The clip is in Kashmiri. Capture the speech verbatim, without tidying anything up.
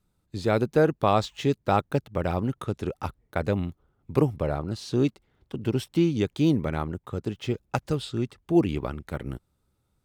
زیادٕ تر پاس چھِ طاقت بڑاونہٕ خٲطرٕ اکھ قدم برٛونٛہہ بڑاونس سۭتۍ، تہٕ درستی یقینی بناونہٕ خٲطرٕ چھِ اتھو سۭتۍ پوٗرٕ یِوان کرنہٕ۔